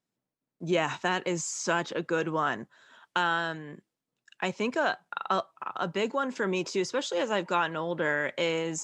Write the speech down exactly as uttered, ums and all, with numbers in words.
Yeah, that is such a good one. Um, I think a a a big one for me too, especially as I've gotten older, is